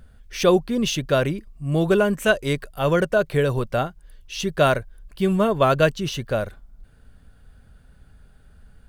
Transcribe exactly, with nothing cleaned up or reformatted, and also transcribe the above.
शौकीन शिकारी मोगलांचा एक आवडता खेळ होता, शिकार किंवा वाघाची शिकार.